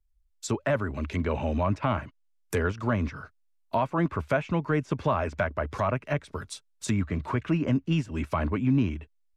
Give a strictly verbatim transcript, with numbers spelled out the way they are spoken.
so everyone can go home on time. There's Grainger, offering professional-grade supplies backed by product experts so you can quickly and easily find what you need.